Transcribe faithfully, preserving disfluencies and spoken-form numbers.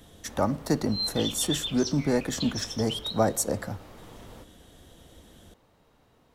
Stammte dem pfälzisch-württembergischen Geschlecht Weizsäcker.